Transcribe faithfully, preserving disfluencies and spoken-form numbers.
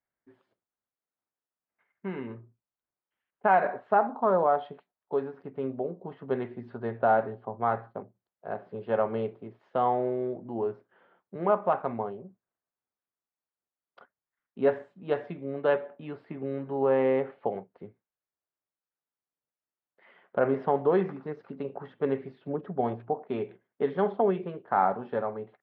Hum. Cara, sabe qual eu acho que coisas que têm bom custo-benefício dentro da área de informática? Assim, geralmente, são duas. Uma é a placa-mãe e a, e a segunda é, e o segundo é fonte. Para mim, são dois itens que têm custo-benefícios muito bons, porque eles não são itens caros, geralmente,